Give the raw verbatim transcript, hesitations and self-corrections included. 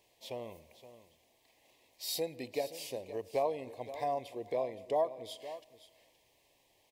Sin begets sin. Rebellion compounds rebellion. Darkness